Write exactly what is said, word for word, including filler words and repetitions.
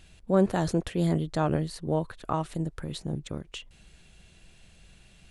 one thousand three hundred dollars walked off in the person of George.